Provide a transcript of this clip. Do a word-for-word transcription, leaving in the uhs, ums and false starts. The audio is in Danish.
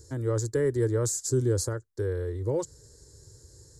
Han jo også i dag, det har de også tidligere sagt øh, i vores